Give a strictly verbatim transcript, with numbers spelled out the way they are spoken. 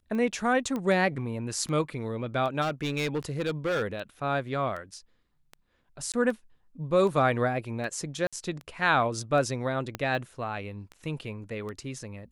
and they tried to rag me in the smoking room about not being able to hit a bird at five yards. A sort of bovine ragging that suggested cows buzzing round a gadfly and thinking they were teasing it.